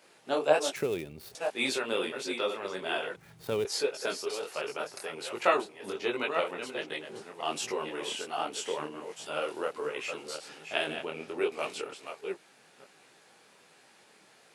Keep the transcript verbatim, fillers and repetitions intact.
No, that's trillions. These are millions. It doesn't really matter. So it's senseless to fight about the things which are legitimate government spending on storm risks, on storm uh, reparations, and when the real problems are